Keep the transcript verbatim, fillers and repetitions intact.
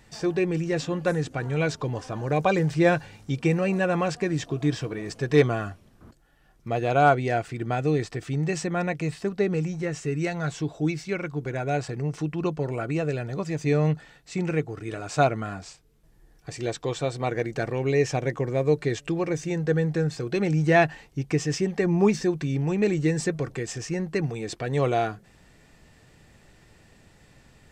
Ceuta y Melilla son tan españolas como Zamora o Palencia y que no hay nada más que discutir sobre este tema. Mayará había afirmado este fin de semana que Ceuta y Melilla serían a su juicio recuperadas en un futuro por la vía de la negociación sin recurrir a las armas. Así las cosas, Margarita Robles ha recordado que estuvo recientemente en Ceuta y Melilla y que se siente muy ceutí y muy melillense porque se siente muy española.